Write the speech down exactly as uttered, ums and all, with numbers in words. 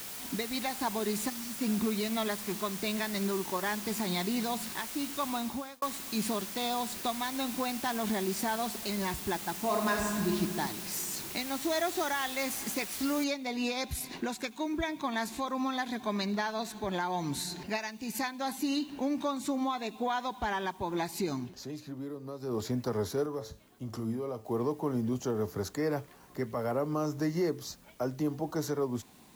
Bebidas saborizadas, incluyendo las que contengan endulcorantes añadidos, así como en juegos y sorteos, tomando en cuenta los realizados en las plataformas digitales. En los sueros orales se excluyen del I E P S los que cumplan con las fórmulas recomendadas por la O M S, garantizando así un consumo adecuado para la población. Se inscribieron más de doscientas reservas, incluido el acuerdo con la industria refresquera, que pagará más de I E P S al tiempo que se reduce